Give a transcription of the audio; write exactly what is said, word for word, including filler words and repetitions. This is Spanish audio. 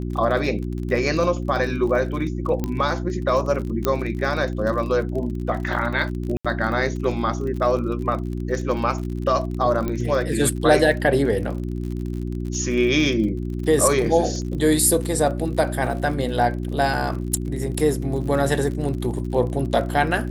Ahora bien, ya yéndonos para el lugar turístico más visitado de República Dominicana, estoy hablando de Punta Cana. Punta Cana es lo más visitado, es lo más top ahora mismo de aquí. Eso es Playa Caribe, ¿no? Sí. Que es Oye, como, es... Yo he visto que esa Punta Cana también la, la dicen que es muy bueno hacerse como un tour por Punta Cana